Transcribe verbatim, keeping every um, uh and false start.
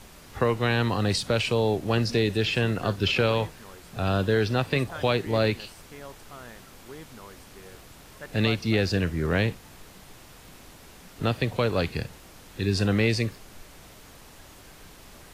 program on a special Wednesday edition of the show. Uh, there is nothing quite like a Nate Diaz interview, right? Nothing quite like it. It is an amazing